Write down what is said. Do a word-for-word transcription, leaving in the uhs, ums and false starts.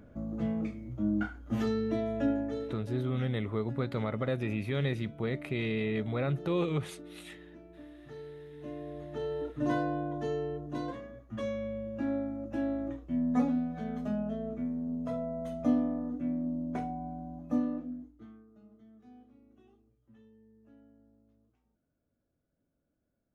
Entonces uno en el juego puede tomar varias decisiones y puede que mueran todos.